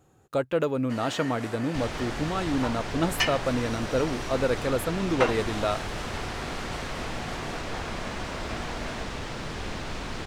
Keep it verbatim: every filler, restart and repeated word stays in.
ಕಟ್ಟಡವನ್ನು ನಾಶಮಾಡಿದನು ಮತ್ತು ಹುಮಾಯೂನನ ಪುನಃಸ್ಥಾಪನೆಯ ನಂತರವೂ ಅದರ ಕೆಲಸ ಮುಂದುವರೆಯಲಿಲ್ಲ.